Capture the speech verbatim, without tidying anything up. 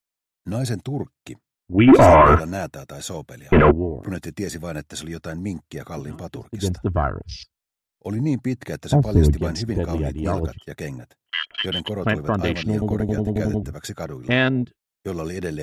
Naisen turkki. We are näätää tai soopelia. In a war. Brunetti tiesi vain, että se oli jotain minkkiä kalliin paturkista. Oli niin pitkä, että se paljasti vain hyvin kauniit jalkat ja kengät, joiden korot olivat aivan liian korkeat käytettäväksi kaduilla, jolla oli edelleen